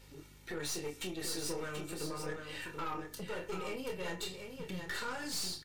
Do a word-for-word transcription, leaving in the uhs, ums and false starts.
parasitic fetuses around for the moment. Um, but in any event, because